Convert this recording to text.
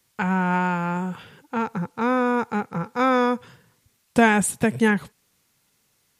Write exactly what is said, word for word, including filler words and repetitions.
A, a, a, a, a, a, a. To je asi tak nějak